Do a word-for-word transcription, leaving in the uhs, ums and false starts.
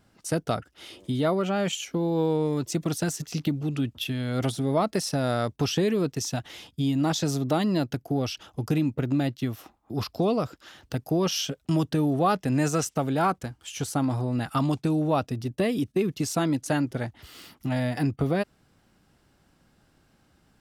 Це так. І я вважаю, що ці процеси тільки будуть розвиватися, поширюватися. І наше завдання також, окрім предметів у школах, також мотивувати, не заставляти, що саме головне, а мотивувати дітей йти в ті самі центри ен пе ве.